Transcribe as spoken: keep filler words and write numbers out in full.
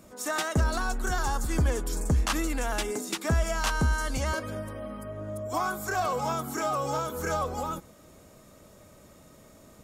Segala craft metu Nina yesikaya ni happy One flow, one flow, one flow, one